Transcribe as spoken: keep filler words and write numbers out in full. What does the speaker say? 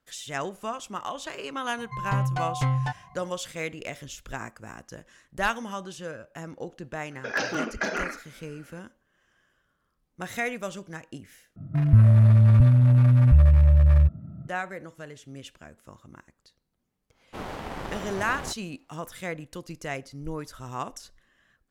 zelf was. Maar als hij eenmaal aan het praten was, dan was Gerdy echt een spraakwater. Daarom hadden ze hem ook de bijnaam Letterkatet gegeven. Maar Gerdy was ook naïef. Daar werd nog wel eens misbruik van gemaakt. Een relatie had Gerdy tot die tijd nooit gehad.